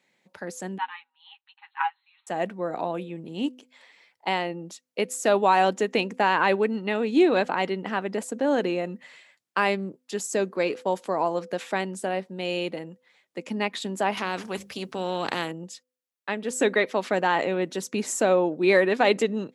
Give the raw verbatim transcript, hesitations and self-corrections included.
person that I meet because, as you said, we're all unique. And it's so wild to think that I wouldn't know you if I didn't have a disability. And I'm just so grateful for all of the friends that I've made and the connections I have with people. And I'm just so grateful for that. It would just be so weird if I didn't